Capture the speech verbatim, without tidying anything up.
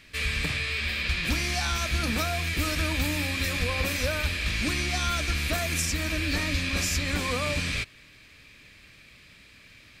We are the hope of the wounded warrior. We are the face of the nameless hero.